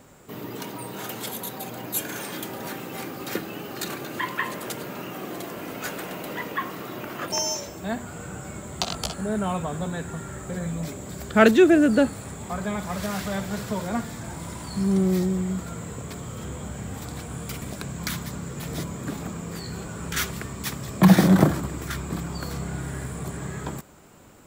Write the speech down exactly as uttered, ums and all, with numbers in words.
मैं नाल बंदा मैं इथों फिर हिलूं खड़ जू फिर सीधा खड़ जाना खड़ जाना पैर फिक्स हो गया ना हम्म